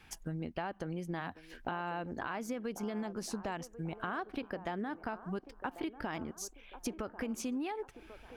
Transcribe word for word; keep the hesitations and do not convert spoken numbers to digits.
да, там, не знаю, Азия выделена государствами, а Африка дана как вот африканец. Типа континент,